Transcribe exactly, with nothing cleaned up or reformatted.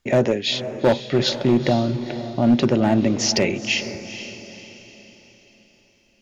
The others walked briskly down onto the landing stage.